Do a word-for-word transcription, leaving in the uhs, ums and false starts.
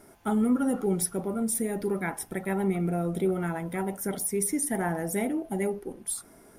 El nombre de punts que poden ser atorgats per cada membre del tribunal en cada exercici serà de zero a deu punts.